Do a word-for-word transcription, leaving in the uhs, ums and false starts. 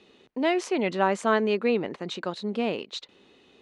No sooner did I sign the agreement than she got engaged.